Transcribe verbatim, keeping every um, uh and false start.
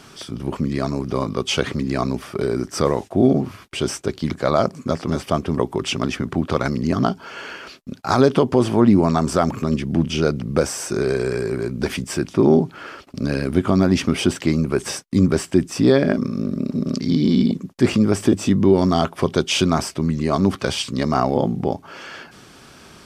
z dwóch milionów do, do trzech milionów co roku przez te kilka lat. Natomiast w tamtym roku otrzymaliśmy półtora miliona. Ale to pozwoliło nam zamknąć budżet bez y, deficytu. Y, wykonaliśmy wszystkie inwestycje i tych inwestycji było na kwotę trzynastu milionów, też nie mało, bo